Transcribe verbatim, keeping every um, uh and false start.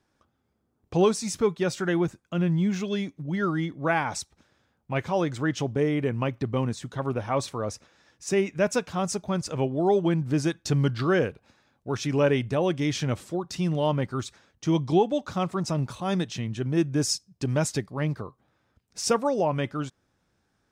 Pelosi spoke yesterday with an unusually weary rasp. My colleagues Rachel Bade and Mike DeBonis, who cover the House for us, say that's a consequence of a whirlwind visit to Madrid, where she led a delegation of fourteen lawmakers to a global conference on climate change amid this domestic rancor. Several lawmakers